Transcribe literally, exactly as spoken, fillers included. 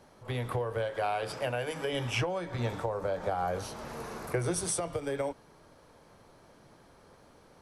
being Corvette guys, and I think they enjoy being Corvette guys because this is something they don't